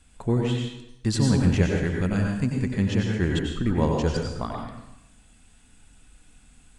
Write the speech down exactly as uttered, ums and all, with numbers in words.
Of course, it's only conjecture, but I think the conjecture is pretty well justified.